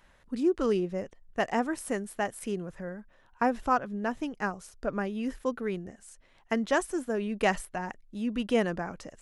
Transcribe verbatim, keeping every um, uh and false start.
Would you believe it, that ever since that scene with her, I've thought of nothing else but my youthful greenness, and just as though you guessed that, you begin about it.